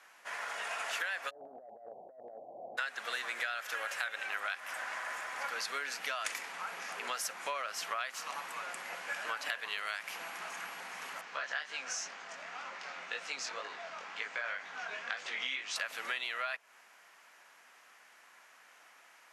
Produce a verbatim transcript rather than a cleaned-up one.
Should I believe in God? Not to believe in God after what happened in Iraq. Because where is God? He must support us, right? And what happened in Iraq. But I think that things will get better after years, after many Iraq.